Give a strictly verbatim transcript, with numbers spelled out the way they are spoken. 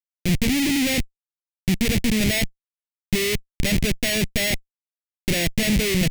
En segundo lugar, quisiera señalar que la empresa está trabajando en